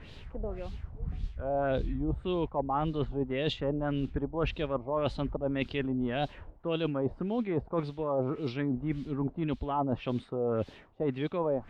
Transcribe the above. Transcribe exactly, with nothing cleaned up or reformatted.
Daugiau. Jūsų komandos žaidėjas šiandien pribloškė varžovės antrame kėlinyje tolimais smūgiais. Koks buvo žaidyb, rungtynių planas šioms, šiai dvikovai?